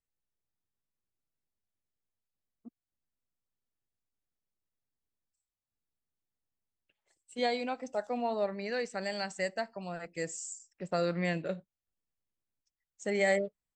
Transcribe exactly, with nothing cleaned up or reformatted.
Sí, hay uno que está como dormido y salen las setas como de que, es, que está durmiendo. Sería él.